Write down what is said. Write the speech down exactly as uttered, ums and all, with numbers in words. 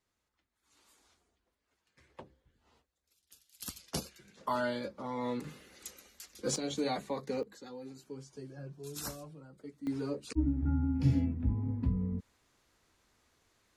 Alright, um, essentially I fucked up because I wasn't supposed to take the headphones off when I picked these up.